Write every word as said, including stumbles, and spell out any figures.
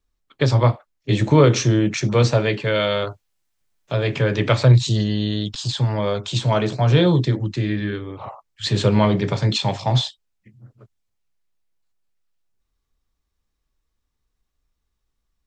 Ok, sympa. Et du coup, euh, tu, tu bosses avec, euh, avec euh, des personnes qui, qui sont, euh, qui sont à l'étranger ou t'es, ou t'es, euh, ou c'est seulement avec des personnes qui sont en France?